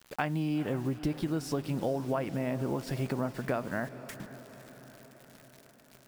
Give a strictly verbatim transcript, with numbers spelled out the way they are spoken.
I need a ridiculous looking old white man who looks like he could run for governor.